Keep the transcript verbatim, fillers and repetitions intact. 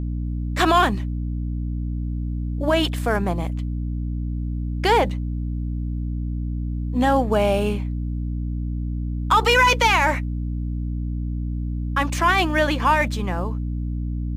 Come on. Wait for a minute. Good. No way. I'll be right there! I'm trying really hard, you know.